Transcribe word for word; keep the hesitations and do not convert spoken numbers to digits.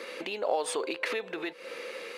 Also equipped with